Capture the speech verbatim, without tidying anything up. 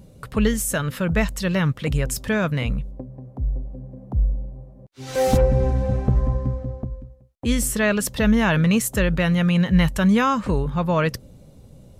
polisen för bättre lämplighetsprövning. Israels premiärminister Benjamin Netanyahu har varit